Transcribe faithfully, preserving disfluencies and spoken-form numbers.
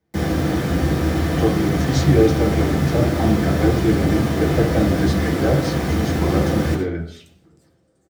Tot l'edifici ha estat realitzat amb carreus de granit perfectament escairats i disposats en fileres.